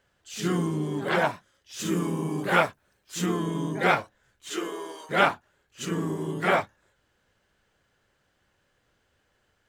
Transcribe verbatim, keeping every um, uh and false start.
죽어라 죽어라 죽어라 죽어라 죽어라